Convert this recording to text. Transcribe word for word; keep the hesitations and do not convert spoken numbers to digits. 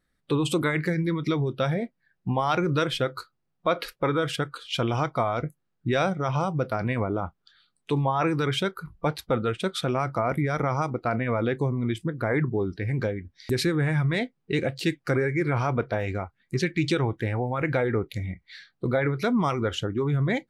तो दोस्तों गाइड का हिंदी मतलब होता है मार्गदर्शक, पथ प्रदर्शक, सलाहकार या राह बताने वाला। तो मार्गदर्शक, पथ प्रदर्शक, सलाहकार या राह बताने वाले को हम इंग्लिश में गाइड बोलते हैं। गाइड जैसे वह हमें एक अच्छे करियर की राह बताएगा, जैसे टीचर होते हैं वो हमारे गाइड होते हैं। तो गाइड मतलब मार्गदर्शक, जो भी हमें